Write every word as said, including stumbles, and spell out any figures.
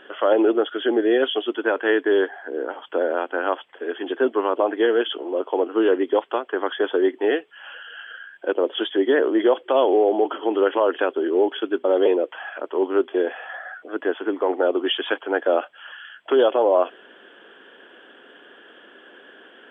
Fra en utländska sommelier som suttit här till det haft att det haft finns ett tillbud för Atlantic Airways om att komma till börja vecka åtta till faktiskt en vecka ner. Det var så stycke och vecka åtta och om man kunde vara klar till att ju också det bara ven att att och det för det så tillgång när du visste sätta några tror jag att han var